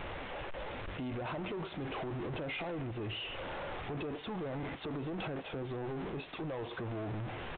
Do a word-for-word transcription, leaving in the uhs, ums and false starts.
Die Behandlungsmethoden unterscheiden sich und der Zugang zur Gesundheitsversorgung ist unausgewogen.